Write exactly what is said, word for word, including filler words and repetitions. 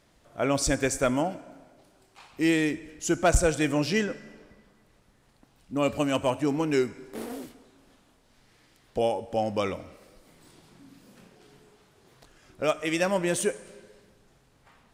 à l'Ancien Testament. Et ce passage d'évangile, dans la première partie au moins, n'est pas, pas emballant. Alors évidemment, bien sûr,